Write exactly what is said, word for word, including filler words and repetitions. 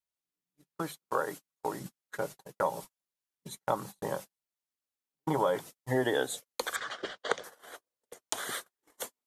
You push the brake before you try to take off. Just common sense. Anyway, here it is.